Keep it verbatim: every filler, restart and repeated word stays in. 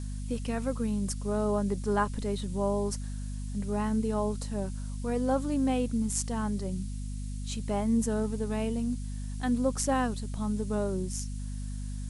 Thick evergreens grow on the dilapidated walls, and round the altar where a lovely maiden is standing. She bends over the railing and looks out upon the rose.